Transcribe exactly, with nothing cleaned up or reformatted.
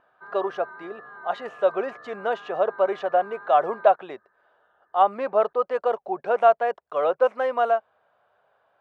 करू शकतील अशी सगळीच चिन्ह शहर परिषदांनी काढून टाकलीत. आम्ही भरतो ते कर कुठं जात आहेत कळतच नाही मला.